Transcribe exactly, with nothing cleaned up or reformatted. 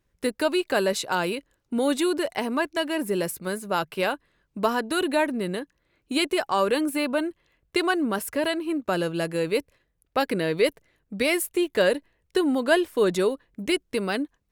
تہٕ کوی کلش آیہ موٗجوٗدٕ احمد نگر ضِلعس منٛز واقع بہادُر گڑھ نِنہٕ ییٚتہِ اورنگ زیبن تِمن مسخرن ہٕنٛدۍ پلو لگٲوِتھ پکنٲوِتھ بے عزتی کٔر تہٕ مُغل فوجو دِتۍ تِمن۔